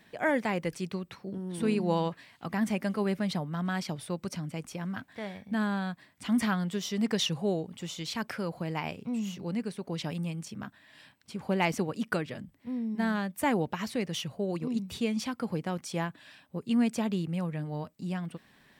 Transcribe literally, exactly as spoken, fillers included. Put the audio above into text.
二代的基督徒、嗯、所以我、呃、刚才跟各位分享我妈妈小时候不常在家嘛，对，那常常就是那个时候就是下课回来、嗯、就是我那个时候国小一年级嘛，其实回来是我一个人、嗯、那在我八岁的时候有一天下课回到家、嗯、我因为家里没有人，我一样做